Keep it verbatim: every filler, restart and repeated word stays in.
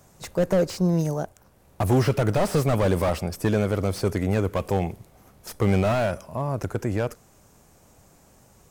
Это очень мило. А вы уже тогда осознавали важность? Или, наверное, все-таки нет, и потом, вспоминая, а, так это я...